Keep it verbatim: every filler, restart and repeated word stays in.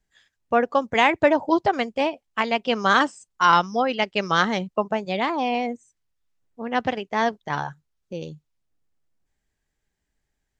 por comprar, pero justamente a la que más amo y la que más es compañera es una perrita adoptada. Sí.